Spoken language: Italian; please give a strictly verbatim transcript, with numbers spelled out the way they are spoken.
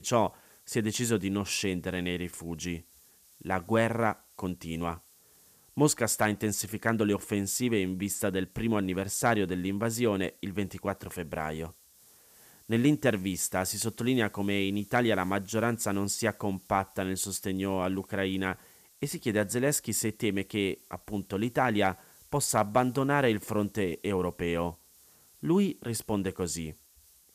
Perciò si è deciso di non scendere nei rifugi. La guerra continua. Mosca sta intensificando le offensive in vista del primo anniversario dell'invasione il ventiquattro febbraio. Nell'intervista si sottolinea come in Italia la maggioranza non sia compatta nel sostegno all'Ucraina e si chiede a Zelensky se teme che, appunto, l'Italia possa abbandonare il fronte europeo. Lui risponde così: